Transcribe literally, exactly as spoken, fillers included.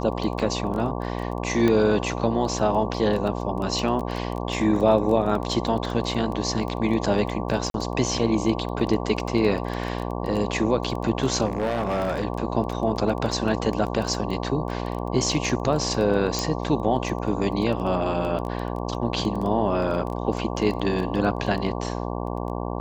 application-là, tu, euh, tu commences à remplir les informations, tu vas avoir un petit entretien de cinq minutes avec une personne spécialisée qui peut détecter, euh, tu vois, qui peut tout savoir, euh, elle peut comprendre la personnalité de la personne et tout. Et si tu passes, euh, c'est tout bon, tu peux venir euh, tranquillement euh, profiter de, de la planète.